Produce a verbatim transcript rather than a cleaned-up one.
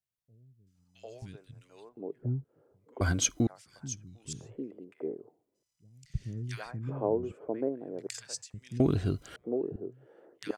overvældende noget mod dem, og hans uudsigelige gave. Jeg, Paulus, formaner jer ved Kristi modighed. modighed. Jeg